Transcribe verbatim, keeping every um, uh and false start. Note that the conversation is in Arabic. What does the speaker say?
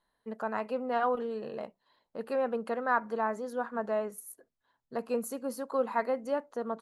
ان كان عاجبني اوي ال- الكيمياء بين كريم عبد العزيز واحمد عز. لكن سيكو سيكو والحاجات ديت ما